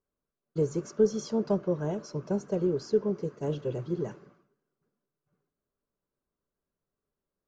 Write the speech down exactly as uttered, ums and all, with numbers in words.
Les expositions temporaires sont installées au second étage de la villa.